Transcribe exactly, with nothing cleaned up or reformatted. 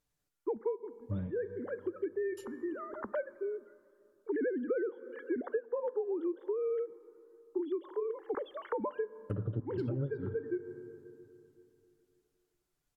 Ouais. Ah bah quand on